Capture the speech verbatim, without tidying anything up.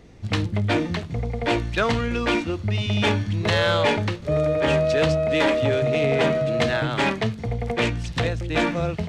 Don't lose a beat now, just dip your head now. It's festival